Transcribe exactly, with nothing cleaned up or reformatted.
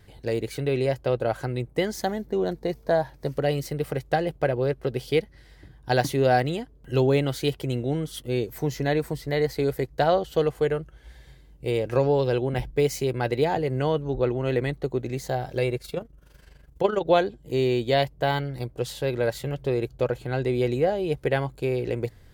La Dirección de Vialidad ha estado trabajando intensamente durante esta temporada de incendios forestales para poder proteger a la ciudadanía. Lo bueno sí es que ningún eh, funcionario o funcionaria se vio afectado, solo fueron eh, robos de alguna especie, materiales, notebook o algún elemento que utiliza la dirección, por lo cual eh, ya están en proceso de declaración nuestro director regional de Vialidad y esperamos que la investigación